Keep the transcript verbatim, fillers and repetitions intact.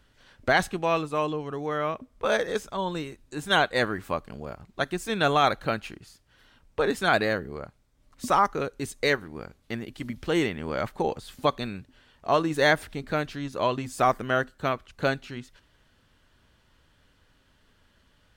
Basketball is all over the world, but it's only, it's not every fucking well. Like, it's in a lot of countries, but it's not everywhere. Soccer is everywhere, and it can be played anywhere, of course. Fucking all these African countries, all these South American countries.